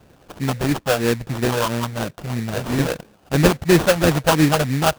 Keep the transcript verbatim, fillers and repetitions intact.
do this, probably, because they were on that team that year. And they, they some guys are probably one of not